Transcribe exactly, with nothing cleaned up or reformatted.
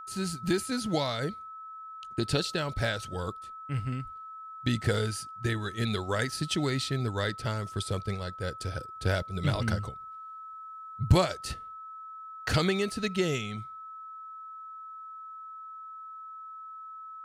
This is, this is why the touchdown pass worked, mm-hmm. because they were in the right situation, the right time for something like that to ha- to happen to Malachi mm-hmm. Coleman. But coming into the game,